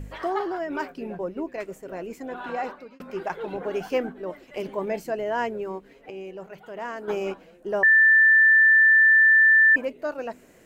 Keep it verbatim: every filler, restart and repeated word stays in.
Todo lo demás que involucra que se realicen actividades turísticas, como por ejemplo el comercio aledaño, eh, los restaurantes, los directos relacionados